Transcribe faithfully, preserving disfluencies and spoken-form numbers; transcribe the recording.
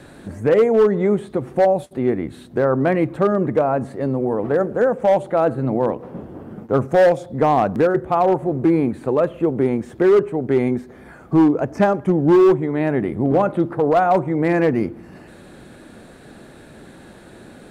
They were used to false deities. There are many termed gods in the world. There, there are false gods in the world. They're false gods, very powerful beings, celestial beings, spiritual beings who attempt to rule humanity, who want to corral humanity.